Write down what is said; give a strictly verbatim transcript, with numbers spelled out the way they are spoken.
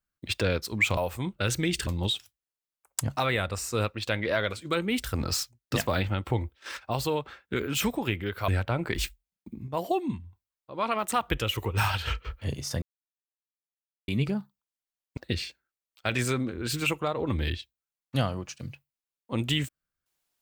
mich da jetzt umschaufen, da ist Milch drin muss. Ja. Aber ja, das äh, hat mich dann geärgert, dass überall Milch drin ist. Das ja. war eigentlich mein Punkt. Auch so äh, Schokoriegel kaufen. Ja, danke. Ich, warum? Mach doch mal Zartbitterschokolade. Hey, ist dann weniger? Nicht. Halt diese, diese Schokolade ohne Milch. Ja, gut, stimmt. Und die